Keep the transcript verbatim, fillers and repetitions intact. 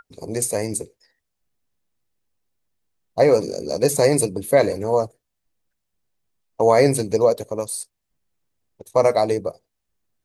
لسه هينزل. ايوه، ل- ل- لسه هينزل بالفعل يعني. هو هو هينزل دلوقتي خلاص. اتفرج عليه بقى.